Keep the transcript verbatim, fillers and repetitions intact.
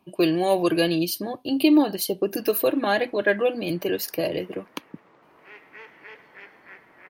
quel nuovo organismo, in che modo si è potuto formare gradualmente lo scheletro.